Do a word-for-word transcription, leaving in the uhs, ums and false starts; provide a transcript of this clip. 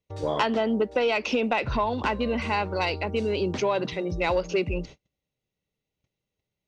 Wow. And then the day I came back home, I didn't have like, I didn't enjoy the Chinese New Year. I was sleeping.